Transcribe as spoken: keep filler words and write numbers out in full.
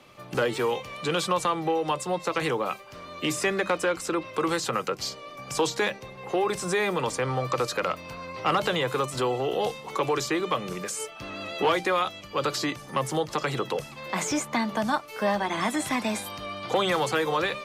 代表地主の参謀松本隆弘が一線で活躍するプロフェッショナルたち、そして法律税務の専門家たちからあなたに役立つ情報を深掘りしていく番組です。お相手は私松本隆弘とアシスタントの桑原あずさです。今夜も最後まで